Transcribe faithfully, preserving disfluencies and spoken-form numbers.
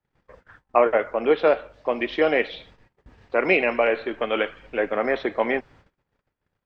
Ahora, cuando esas condiciones terminan, vale decir, cuando la, la economía se comienza